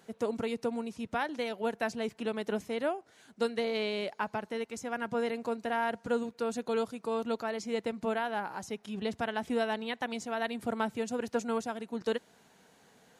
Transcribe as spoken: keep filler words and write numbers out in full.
un proyecto municipal de Huertas Life Kilómetro Cero, donde aparte de que se van a poder encontrar productos ecológicos locales y de temporada asequibles para la ciudadanía, también se va a dar información sobre estos nuevos agricultores.